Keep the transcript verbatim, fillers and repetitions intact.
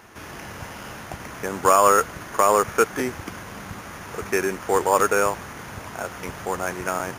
Again, Prowler, Prowler fifty, located in Fort Lauderdale, asking four ninety-nine.